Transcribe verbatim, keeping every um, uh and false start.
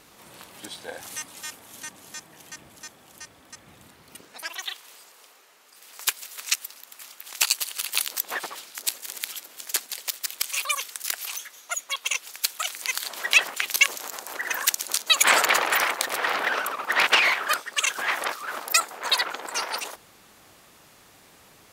Just there.